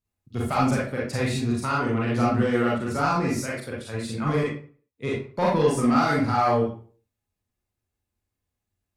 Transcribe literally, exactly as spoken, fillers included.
the fans' expectations at the time. My name's Andrea Radrazani's expectation. I mean, it boggles the mind how